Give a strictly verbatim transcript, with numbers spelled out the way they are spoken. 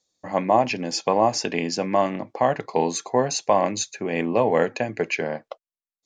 More homogeneous velocities among particles corresponds to a lower temperature.